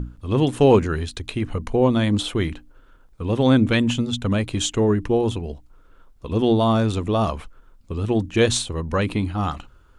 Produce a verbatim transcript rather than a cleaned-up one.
the little forgeries to keep her poor name sweet, the little inventions to make his story plausible, the little lies of love, the little jests of a breaking heart.